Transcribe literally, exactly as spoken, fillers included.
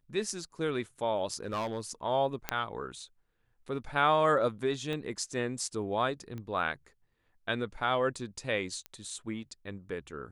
This is clearly false in almost all the powers, for the power of vision extends to white and black, and the power to taste to sweet and bitter.